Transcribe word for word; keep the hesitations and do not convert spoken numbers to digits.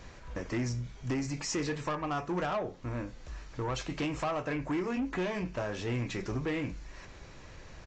É, desde, desde que seja de forma natural. Né? Eu acho que quem fala tranquilo encanta a gente, tudo bem.